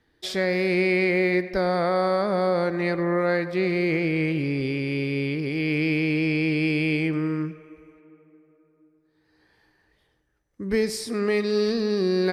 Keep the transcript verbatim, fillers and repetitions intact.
الشيطان الرجيم بسم الله